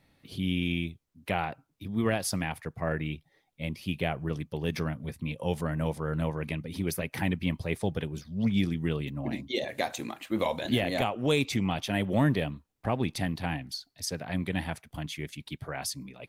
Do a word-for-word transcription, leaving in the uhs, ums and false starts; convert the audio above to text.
he got, we were at some after party and he got really belligerent with me over and over and over again, but he was like kind of being playful, but it was really, really annoying. Yeah. It got too much. We've all been there. Yeah, yeah. It got way too much. And I warned him probably ten times. I said, I'm going to have to punch you if you keep harassing me like